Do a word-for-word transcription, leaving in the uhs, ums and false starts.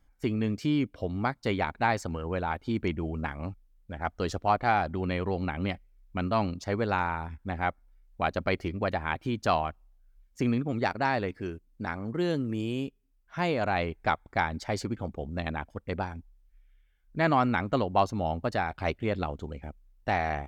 สิ่งหนึ่งที่ผมมักจะอยากได้เสมอเวลาที่ไปดูหนังนะครับโดยเฉพาะถ้าดูในโรงหนังเนี่ยมันต้องใช้เวลานะครับกว่าจะไปถึงกว่าจะหาที่จอดสิ่งหนึ่งที่ผมอยากได้เลยคือหนังเรื่องนี้ให้อะไรกับการใช้ชีวิตของผมในอนาคตได้บ้างแน่นอนหนังตลกเบาสมองก็จะคลายเครียดเราถูกไหมครับแต่